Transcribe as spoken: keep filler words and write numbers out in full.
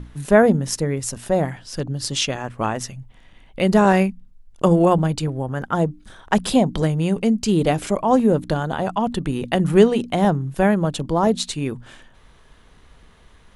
"Very mysterious affair," said Missus Shadd, rising. "And I— oh, well, my dear woman, I I can't blame you. Indeed, after all you have done, I ought to be, and really am, very much obliged to you.